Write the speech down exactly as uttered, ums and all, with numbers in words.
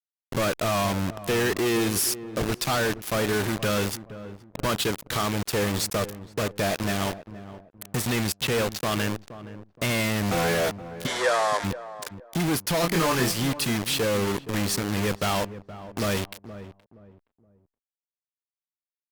but um, there is a retired fighter who does a bunch of commentary and stuff like that now. His name is Chael Sonnen, and he um he was talking on his YouTube show recently about like